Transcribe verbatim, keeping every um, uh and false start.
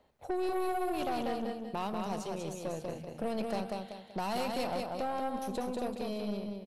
포용이라는 마음가짐이 있어야 돼. 그러니까 나에게 어떤 부정적인